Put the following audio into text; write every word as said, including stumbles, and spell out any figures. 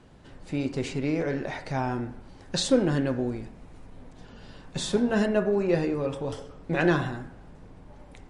في تشريع الأحكام. السنة النبوية. السنة النبوية أيها الأخوة معناها